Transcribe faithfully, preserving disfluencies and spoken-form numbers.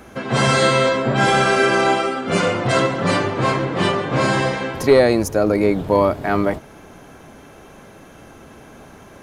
Tre inställda gig på en vecka.